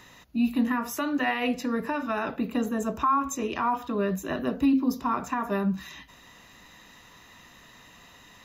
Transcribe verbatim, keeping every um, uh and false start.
You can have Sunday to recover because there's a party afterwards at the People's Park Tavern.